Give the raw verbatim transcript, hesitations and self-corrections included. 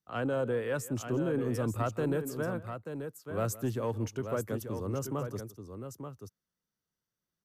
Einer der ersten Stunde in unserem Partnernetzwerk, was dich auch ein Stück weit ganz besonders macht,